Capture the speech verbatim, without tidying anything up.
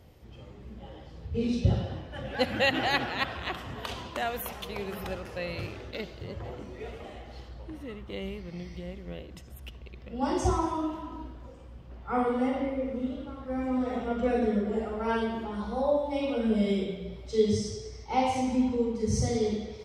He's done. That was the cutest little thing. He said he gave a new Gatorade. One time, I remember me and my grandma and my brother went around my whole neighborhood just asking people to send it